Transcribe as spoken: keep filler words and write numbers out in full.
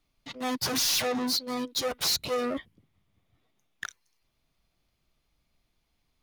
Let's show his nine jump scare.